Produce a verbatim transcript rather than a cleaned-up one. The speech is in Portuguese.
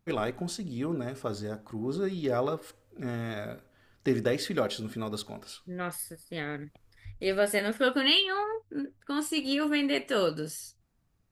foi lá e conseguiu, né, fazer a cruza e ela é, teve dez filhotes no final das contas. Nossa Senhora. E você não ficou com nenhum, conseguiu vender todos.